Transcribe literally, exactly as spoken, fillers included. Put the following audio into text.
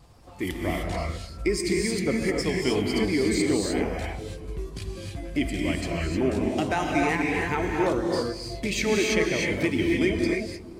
The process is to use the Pixel Film Studio Store app. If you'd like to learn more about the app and how it works, be sure to check out the video linked